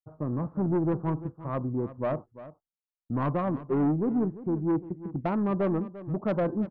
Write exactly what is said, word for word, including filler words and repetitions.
nasıl bir defansif kabiliyet var? Nadal öyle bir seviyeye çıktı ki ben Nadal'ın bu kadar üst